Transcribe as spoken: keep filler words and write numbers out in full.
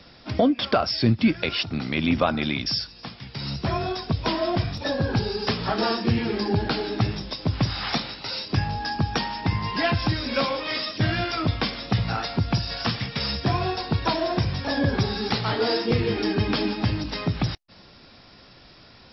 Und das sind die echten Milli Vanillis.